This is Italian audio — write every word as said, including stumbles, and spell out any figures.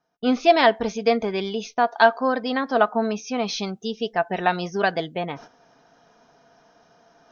Insieme al presidente dell'Istat ha coordinato la commissione scientifica per la misura del benessere.